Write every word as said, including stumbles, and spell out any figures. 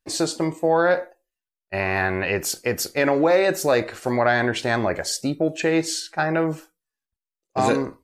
system for it. And it's, it's, in a way, it's like, from what I understand, like a steeplechase kind of, um,